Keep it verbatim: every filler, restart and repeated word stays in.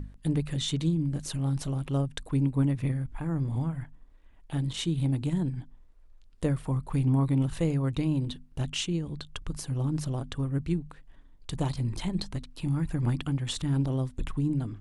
and because she deemed that Sir Launcelot loved Queen Guinevere paramour, and she him again. Therefore Queen Morgan le Fay ordained that shield to put Sir Launcelot to a rebuke, to that intent that King Arthur might understand the love between them.